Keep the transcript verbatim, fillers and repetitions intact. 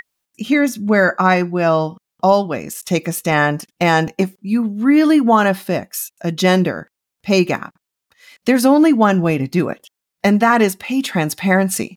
here's where I will always take a stand. And if you really want to fix a gender pay gap, there's only one way to do it, and that is pay transparency.